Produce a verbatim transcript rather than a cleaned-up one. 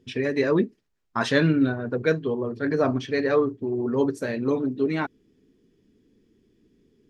المشاريع دي قوي، عشان ده بجد والله بتركز على المشاريع دي قوي، واللي هو بتسهل لهم الدنيا.